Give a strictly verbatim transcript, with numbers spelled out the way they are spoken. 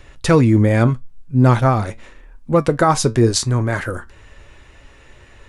Tell you, ma'am, not I. What the gossip is, no matter.